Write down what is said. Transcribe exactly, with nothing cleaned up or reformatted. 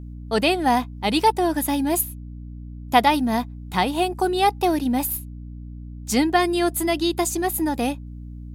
お電話ありがとうございます。ただいま大変混み合っております。順番におつなぎいたしますので、